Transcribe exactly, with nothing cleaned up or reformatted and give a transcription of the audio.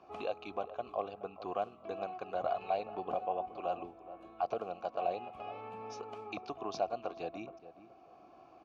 diakibatkan oleh benturan dengan kendaraan lain beberapa waktu lalu. Atau dengan kata lain, itu kerusakan terjadi